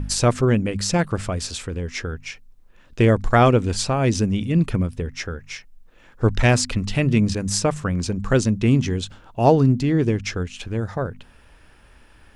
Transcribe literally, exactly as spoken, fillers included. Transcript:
suffer and make sacrifices for their church. They are proud of the size and the income of their church. Her past contendings and sufferings and present dangers all endear their church to their heart.